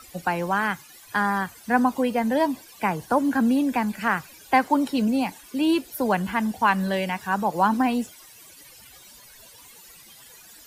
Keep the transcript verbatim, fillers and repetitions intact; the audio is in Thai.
ลงไปว่าอ่าเรามาคุยกันเรื่องไก่ต้มขมิ้นกันค่ะแต่คุณขิมเนี่ยรีบสวนทันควันเลยนะคะบอกว่าไม่